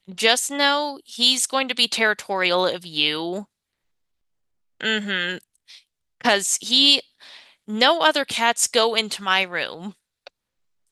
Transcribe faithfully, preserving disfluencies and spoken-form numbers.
Just know he's going to be territorial of you. Mm-hmm. Because he, no other cats go into my room.